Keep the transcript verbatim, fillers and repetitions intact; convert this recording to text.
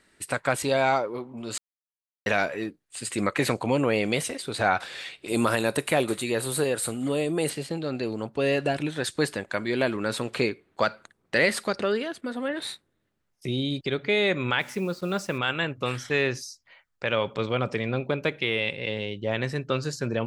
Está casi a, no sé, era, eh, se estima que son como nueve meses, o sea, imagínate que algo llegue a suceder, son nueve meses en donde uno puede darle respuesta, en cambio la luna son que, cuat- tres, cuatro días más o menos. Sí, creo que máximo es una semana, entonces, pero pues bueno, teniendo en cuenta que eh, ya en ese entonces tendríamos